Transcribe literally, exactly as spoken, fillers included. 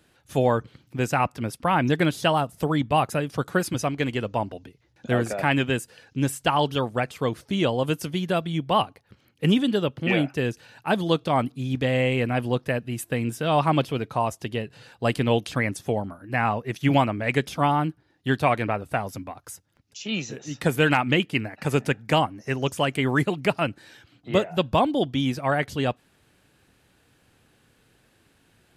for this Optimus Prime. They're going to shell out three bucks. I, for Christmas, I'm going to get a Bumblebee. There's okay. kind of this nostalgia retro feel of it's a V W Bug. And even to the point yeah. is, I've looked on eBay and I've looked at these things. Oh, how much would it cost to get like an old Transformer? Now, if you want a Megatron, you're talking about a thousand bucks. Jesus. Because they're not making that because it's a gun. It looks like a real gun. Yeah. But the Bumblebees are actually up